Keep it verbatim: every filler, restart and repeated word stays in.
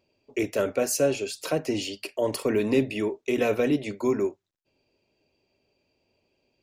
est un passage stratégique entre le Nebbio et la vallée du Golo.